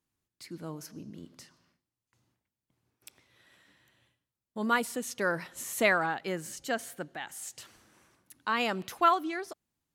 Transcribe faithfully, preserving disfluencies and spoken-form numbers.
to those we meet. Well, my sister Sarah is just the best. I am twelve years old.